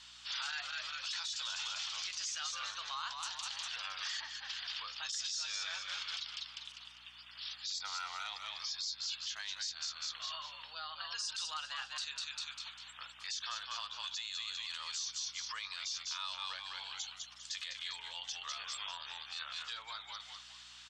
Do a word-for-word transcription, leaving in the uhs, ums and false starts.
Hi, customer. You get to sell something a lot? No. Well, this is, uh, this is not our album, this is train sounds. Oh, well, I listen to a lot of that, too. It's kind of part of the deal, you know, it's, you bring us our records to get your autograph on, you know. Yeah, one, one, one.